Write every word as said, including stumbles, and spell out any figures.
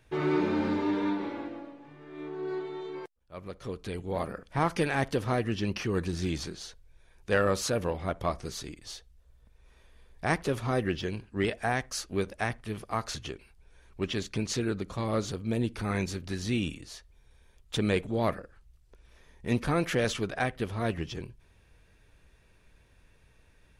of La Côte water. How can active hydrogen cure diseases? There are several hypotheses. Active hydrogen reacts with active oxygen, which is considered the cause of many kinds of disease, to make water. In contrast with active hydrogen,